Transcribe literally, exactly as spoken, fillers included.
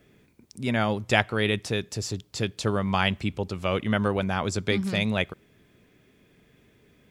you know, decorated to to to to remind people to vote. You remember when that was a big mm-hmm. thing, like